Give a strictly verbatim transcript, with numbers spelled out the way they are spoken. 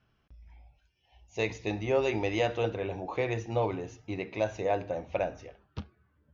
Se extendió de inmediato entre las mujeres nobles y de clase alta en Francia.